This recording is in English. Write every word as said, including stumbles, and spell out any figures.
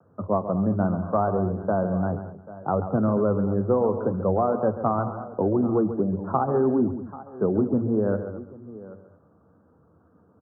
o'clock on midnight on Fridays and Saturday nights. I was ten or eleven years old, couldn't go out at that time, but we wait the entire week so we can hear